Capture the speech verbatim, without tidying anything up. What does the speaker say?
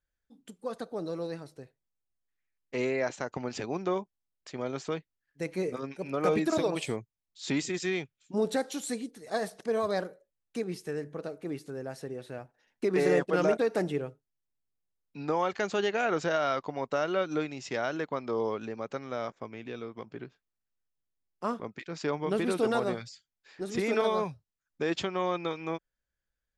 ¿Tú cu- hasta cuándo lo dejaste? Eh, hasta como el segundo, si mal no estoy. ¿De No, qué? Cap- no lo capítulo hice dos. mucho. Sí, sí, sí. Muchachos, seguí. Ah, es- pero a ver, ¿qué viste del prota- qué viste de la serie? O sea, ¿qué viste del Eh, pues la, entrenamiento de Tanjiro? no alcanzó a llegar, o sea, como tal, lo, lo inicial de cuando le matan a la familia a los vampiros. Ah, ¿Vampiros? ¿Sí, son no has vampiros? visto nada. Demonios. No has Sí, visto no. nada. De hecho, no, no, no.